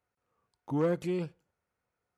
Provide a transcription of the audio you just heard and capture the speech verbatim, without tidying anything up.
Gurkel